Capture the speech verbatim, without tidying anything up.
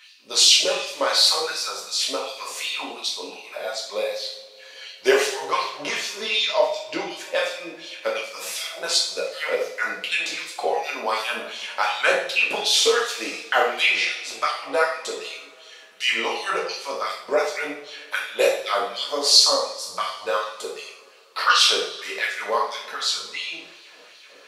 The smell of my son is as the smell of the field which the Lord has blessed. Therefore God give thee of the dew of heaven and of the fatness of the earth and plenty of corn and wine, and let people serve thee, and nations bow down to thee. Be Lord over thy brethren, and let thy mother's sons bow down to thee. Cursed be everyone that curseth thee,